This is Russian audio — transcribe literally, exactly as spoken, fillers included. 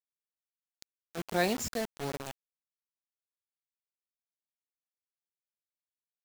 Украинское порно.